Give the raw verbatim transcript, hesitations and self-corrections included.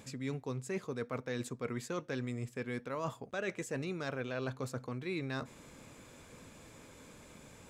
recibió un consejo de parte del supervisor del Ministerio de Trabajo para que se anime a arreglar las cosas con Rina.